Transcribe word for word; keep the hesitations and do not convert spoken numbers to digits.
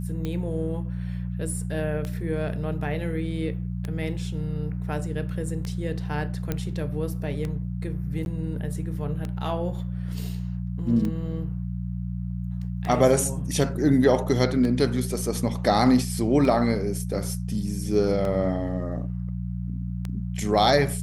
Nemo, das äh, für Non-Binary Menschen quasi repräsentiert hat. Conchita Wurst bei ihrem Gewinn, als sie gewonnen hat, auch. Mhm. Also. Aber das, ich habe irgendwie auch gehört in Interviews, dass das noch gar nicht so lange ist, dass diese Drive